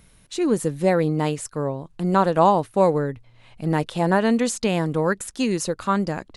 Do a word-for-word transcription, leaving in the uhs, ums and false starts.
She was a very nice girl, and not at all forward, and I cannot understand or excuse her conduct.